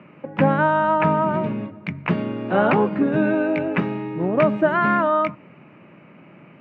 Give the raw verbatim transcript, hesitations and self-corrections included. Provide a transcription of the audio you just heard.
青くもろさを